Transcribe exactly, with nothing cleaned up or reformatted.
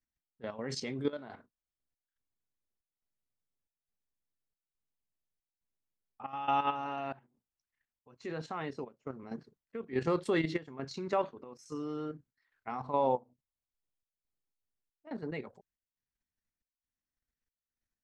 对啊，我是贤哥呢。啊，我记得上一次我做什么，就比如说做一些什么青椒土豆丝，然后但是那个不